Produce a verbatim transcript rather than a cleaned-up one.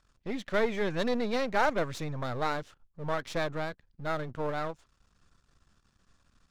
He's crazier than any Yank I've ever seen in my life, remarked Shadrach, nodding toward Alf.